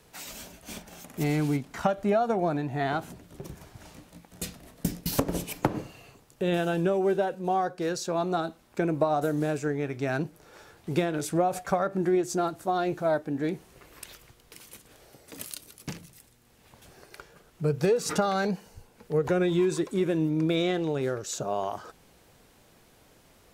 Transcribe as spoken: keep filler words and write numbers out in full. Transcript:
And we cut the other one in half. And I know where that mark is, so I'm not going to bother measuring it again. Again, it's rough carpentry, it's not fine carpentry. But this time, we're going to use an even manlier saw.